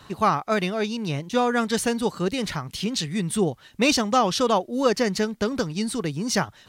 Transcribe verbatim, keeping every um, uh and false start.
计划二零二一年就要让这三座核电厂停止运作，没想到受到乌俄战争等等因素的影响，